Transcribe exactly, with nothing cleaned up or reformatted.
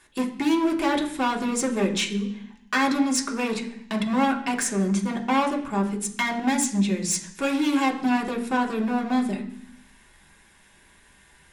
If being without a father is a virtue, Adam is greater and more excellent than all the prophets and messengers, for he had neither father nor mother.